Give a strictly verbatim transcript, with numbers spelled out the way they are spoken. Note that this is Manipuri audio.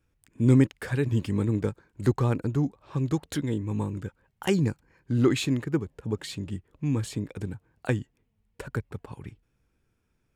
ꯅꯨꯃꯤꯠ ꯈꯔꯅꯤꯒꯤ ꯃꯅꯨꯡꯗ ꯗꯨꯀꯥꯟ ꯑꯗꯨ ꯍꯥꯡꯗꯣꯛꯇ꯭ꯔꯤꯉꯩ ꯃꯃꯥꯡꯗ ꯑꯩꯅ ꯂꯣꯏꯁꯤꯟꯒꯗꯕ ꯊꯕꯛꯁꯤꯡꯒꯤ ꯃꯁꯤꯡ ꯑꯗꯨꯅ ꯑꯩ ꯊꯀꯠꯄ ꯐꯥꯎꯔꯤ꯫